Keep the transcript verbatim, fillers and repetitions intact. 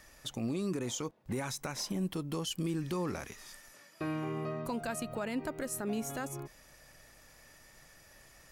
con un ingreso de hasta ciento dos mil dólares. Con casi cuarenta prestamistas,